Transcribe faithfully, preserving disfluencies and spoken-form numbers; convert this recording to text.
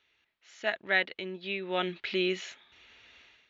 Set red in U one, please.